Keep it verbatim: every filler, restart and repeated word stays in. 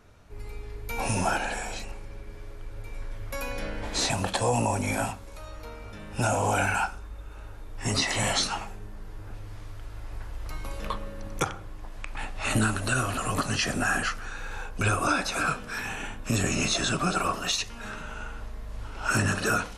Умоляю. Симптомы у нее довольно интересно. Иногда вдруг начинаешь блевать. Извините за подробности. А иногда